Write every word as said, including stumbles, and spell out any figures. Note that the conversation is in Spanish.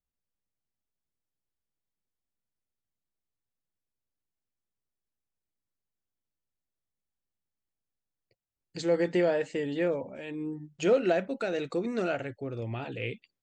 Es lo que te iba a decir yo. En, yo la época del COVID no la recuerdo mal, ¿eh?